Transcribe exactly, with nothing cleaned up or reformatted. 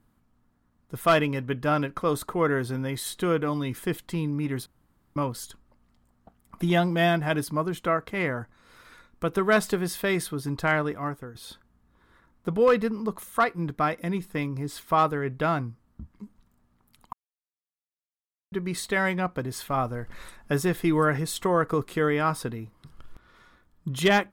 The fighting had been done at close quarters, and they stood only fifteen meters most. The young man had his mother's dark hair, but the rest of his face was entirely Arthur's. The boy didn't look frightened by anything his father had done. To be staring up at his father, as if he were a historical curiosity. Jack